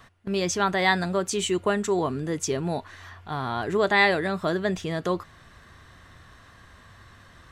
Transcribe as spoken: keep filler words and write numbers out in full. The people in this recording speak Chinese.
那么也希望大家能够继续关注我们的节目。呃，如果大家有任何的问题呢，都